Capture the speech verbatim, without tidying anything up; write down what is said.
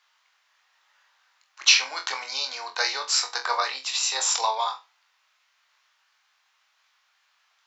Почему-то мне не удается договорить все слова.